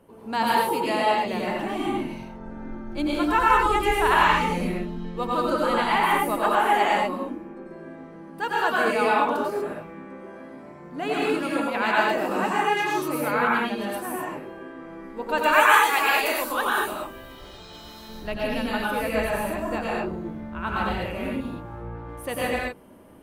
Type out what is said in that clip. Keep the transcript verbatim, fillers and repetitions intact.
ما فقد إلى مكانه. إن قطعتم كتف أحدهم وقلتم أنا آسف وغفر لكم، تبقى ذريعة تكسر. لا يمكنكم إعادته، وهذا الرجل سيعاني من الخسائر، وقد عانت حياتكم غلطة، لكن المغفرة ستبدأ عمل الكريم. ستبدأ